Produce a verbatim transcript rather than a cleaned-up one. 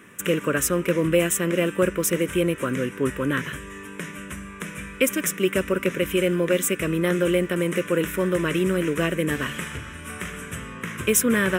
que el corazón que bombea sangre al cuerpo se detiene cuando el pulpo nada. Esto explica por qué prefieren moverse caminando lentamente por el fondo marino en lugar de nadar. Es una adaptación